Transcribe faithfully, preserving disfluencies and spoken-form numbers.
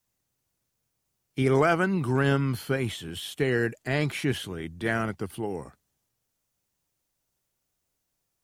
Eleven grim faces stared anxiously down at the floor.